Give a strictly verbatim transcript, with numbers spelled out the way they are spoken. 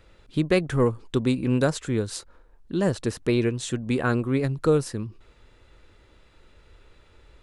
He begged her to be industrious, lest his parents should be angry and curse him.